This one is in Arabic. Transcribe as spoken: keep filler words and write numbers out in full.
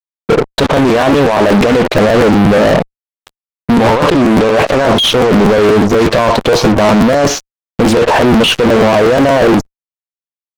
تقني يعني، وعلى الجانب كمان المهارات اللي محتاجها في الشغل، زي ازاي تعرف تتواصل مع الناس، ازاي تحل مشكلة معينة،